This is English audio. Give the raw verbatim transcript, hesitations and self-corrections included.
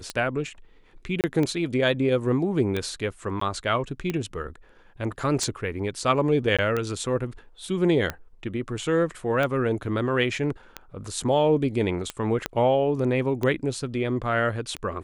established, Peter conceived the idea of removing this skiff from Moscow to Petersburg, and consecrating it solemnly there as a sort of souvenir to be preserved forever in commemoration of the small beginnings from which all the naval greatness of the empire had sprung.